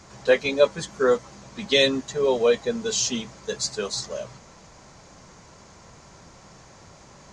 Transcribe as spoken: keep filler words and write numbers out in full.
taking up his crook, began to awaken the sheep that still slept.